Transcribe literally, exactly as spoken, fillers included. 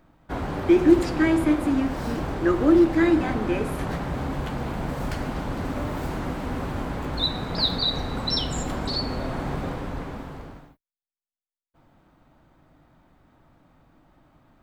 出口改札行き上り階段です。